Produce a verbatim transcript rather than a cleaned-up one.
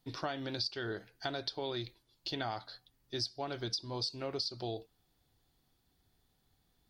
Prime Minister Anatoly Kinakh is one of its most noticeable